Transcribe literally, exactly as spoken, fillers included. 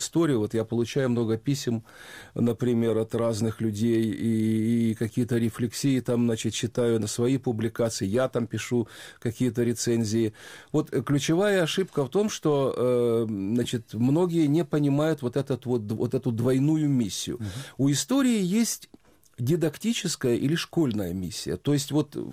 историю. Вот я получаю много писем, например, от разных людей, и, и какие-то рефлексии там, значит, читаю на свои публикации, я там пишу какие-то рецензии. Вот ключевая ошибка в том, что, э, значит, многие не понимают вот, этот вот, вот эту двойную миссию. Угу. У истории есть дидактическая или школьная миссия. То есть вот